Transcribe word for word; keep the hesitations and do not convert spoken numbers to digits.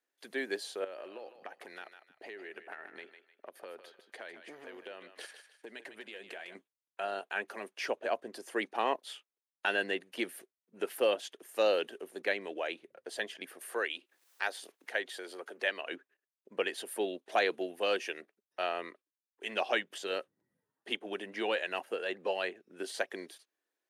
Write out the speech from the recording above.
to do this uh, a lot back in that period. Apparently, I've heard Cage. Mm-hmm. They would um, they'd make a video game uh, and kind of chop it up into three parts, and then they'd give the first third of the game away essentially for free, as Cage says, like a demo, but it's a full playable version. Um, in the hopes that people would enjoy it enough that they'd buy the second